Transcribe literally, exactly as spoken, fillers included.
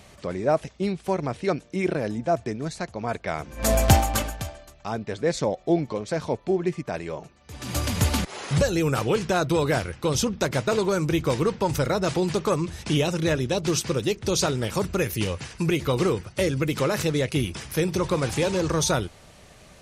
Actualidad, información y realidad de nuestra comarca. Antes de eso, un consejo publicitario. Dale una vuelta a tu hogar. Consulta catálogo en bricogroup ponferrada punto com y haz realidad tus proyectos al mejor precio. Bricogroup, el bricolaje de aquí. Centro Comercial El Rosal.